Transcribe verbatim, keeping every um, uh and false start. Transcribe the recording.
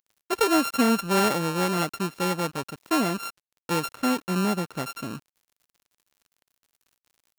What do those terms were or were not too favorable to France is quite another question.